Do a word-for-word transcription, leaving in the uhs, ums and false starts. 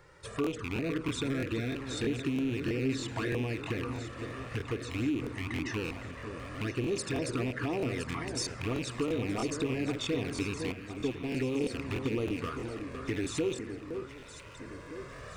First one hundred percent organic, safety, daily spray my kids. It puts you in control. Like in this test on a colonized mites. One spray and mites don't have a chance against the plant oils and wicked ladybugs. It is so